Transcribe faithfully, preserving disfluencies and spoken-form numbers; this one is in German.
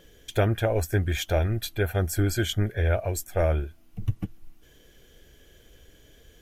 stammte aus dem Bestand der französischen Air Austral.